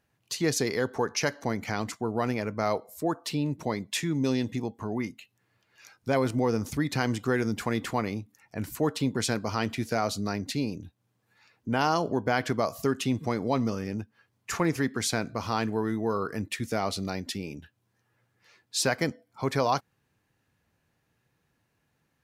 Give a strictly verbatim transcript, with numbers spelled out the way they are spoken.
T S A airport checkpoint counts were running at about fourteen point two million people per week. That was more than three times greater than twenty twenty and fourteen percent behind two thousand nineteen. Now we're back to about thirteen point one million, twenty-three percent behind where we were in two thousand nineteen. Second, hotel occupancy.